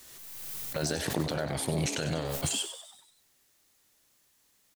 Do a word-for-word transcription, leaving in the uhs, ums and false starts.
ازاي في كله طالع مخنوق مش طايق نفسه.